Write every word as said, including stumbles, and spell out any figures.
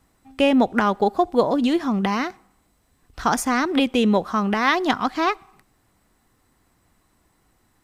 kê một đầu của khúc gỗ dưới hòn đá. Thỏ xám đi tìm một hòn đá nhỏ khác.